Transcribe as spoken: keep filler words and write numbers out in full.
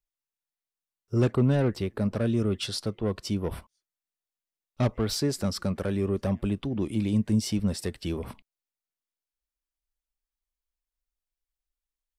Linearity контролирует частоту активов, а Persistence контролирует амплитуду или интенсивность активов.